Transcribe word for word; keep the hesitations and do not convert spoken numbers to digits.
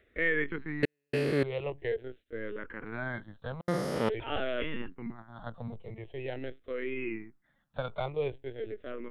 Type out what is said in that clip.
Eh, de hecho, sí, eh, lo que es este, la carrera de sistemas, ahorita, como quien dice, ya me estoy tratando de especializar, ¿no?